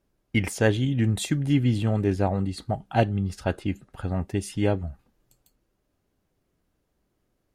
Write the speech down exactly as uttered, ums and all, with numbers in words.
Il s'agit d'une subdivision des arrondissements administratifs présentés ci-avant.